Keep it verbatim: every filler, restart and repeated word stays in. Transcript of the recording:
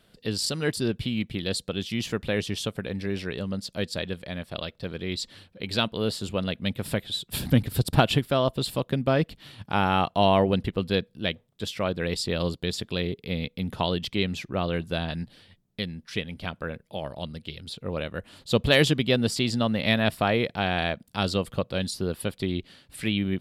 is similar to the P U P list, but is used for players who suffered injuries or ailments outside of N F L activities. Example of this is when like Minka, Fitz, Minka Fitzpatrick fell off his fucking bike, uh, or when people did like destroy their A C Ls basically in, in college games rather than in training camp or, or on the games or whatever. So players who begin the season on the N F I, uh, as of cut downs to the fifty free